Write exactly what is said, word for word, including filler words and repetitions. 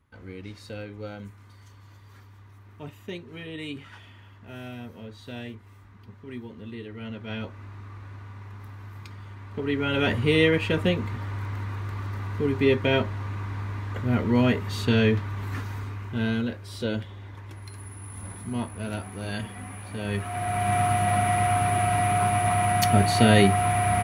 really. So um, I think really uh, I'd say I probably want the lid around about probably around about here-ish. I think probably be about about right. So uh, let's uh, mark that up there. So I'd say